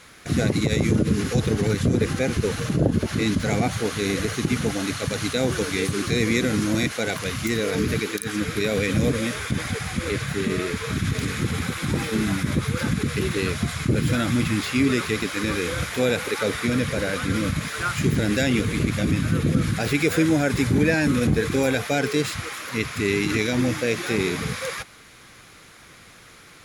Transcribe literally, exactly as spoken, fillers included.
Y hay un, otro profesor experto en trabajos de, de este tipo con discapacitados, porque lo que ustedes vieron no es para cualquiera, realmente hay que tener unos cuidados enormes. Este, un, este, personas muy sensibles que hay que tener todas las precauciones para que no sufran daño físicamente. Así que fuimos articulando entre todas las partes este, y llegamos a este